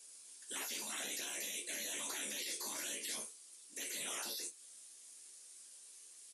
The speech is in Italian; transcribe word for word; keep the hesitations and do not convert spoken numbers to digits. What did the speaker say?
La figura militare dell'italiano che invece correggio declinò così.